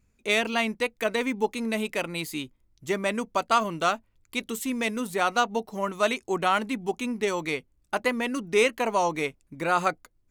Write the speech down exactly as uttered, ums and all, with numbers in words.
airline 'ਤੇ ਕਦੇ ਵੀ booking ਨਹੀਂ ਕਰਨੀ ਸੀ ਜੇ ਮੈਨੂੰ ਪਤਾ ਹੁੰਦਾ ਕਿ ਤੁਸੀਂ ਮੈਨੂੰ ਜ਼ਿਆਦਾ ਬੁੱਕ ਹੋਣ ਵਾਲੀ ਉਡਾਣ ਦੀ ਬੁਕਿੰਗ ਦਿਉਗੇ ਅਤੇ ਮੈਨੂੰ ਦੇਰ ਕਰਵਾਓਗੇ ਗ੍ਰਾਹਕ